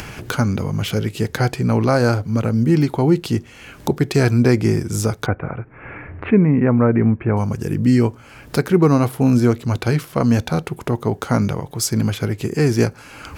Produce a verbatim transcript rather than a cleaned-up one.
ukanda wa Mashariki ya Kati na Ulaya mara mbili kwa wiki kupitia ndege za Qatar. Chini ya mradi mpya wa majaribio, takriban wanafunzi wa kimataifa mia tatu kutoka ukanda wa Kusini Mashariki Asia